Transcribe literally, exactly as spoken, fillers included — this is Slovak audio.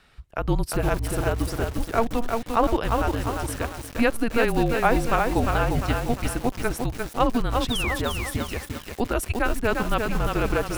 A do nočnej hárne sa dá dostať buď autom, alebo em há dé letiská. Viac detailov aj s mapkou nájdete v popise podcastu alebo na našich sociálnych sieťach. Otázky kandidátov na primátora Bratislavy